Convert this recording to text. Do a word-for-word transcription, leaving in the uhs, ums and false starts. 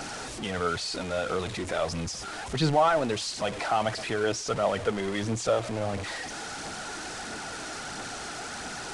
universe in the early two thousands, which is why when there's like comics purists about like the movies and stuff, and they're like,